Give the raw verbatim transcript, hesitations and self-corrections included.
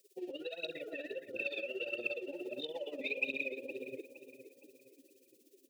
أولئك جزاؤهم الظالمين